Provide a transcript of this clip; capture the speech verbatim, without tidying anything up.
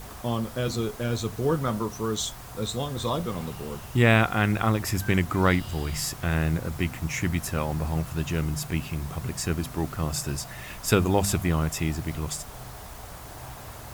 on as a as a board member for as as long as I've been on the board. Yeah, and Alex has been a great voice and a big contributor on behalf of the German-speaking public service broadcasters. So the loss of the I R T is a big loss